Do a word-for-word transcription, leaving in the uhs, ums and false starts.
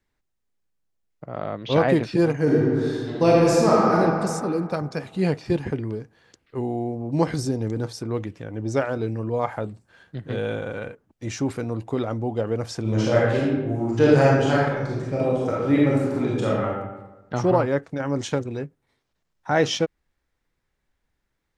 آه مش اوكي، عارف. كثير حلو. طيب اسمع، انا القصة اللي انت عم تحكيها كثير حلوة ومحزنة بنفس الوقت، يعني بزعل انه الواحد مهم. آه، يشوف انه الكل عم بوقع بنفس المشاكل، وجد هاي المشاكل حتتكرر تقريبا في كل الجامعات. شو اها. رأيك نعمل شغلة؟ هاي الشغلة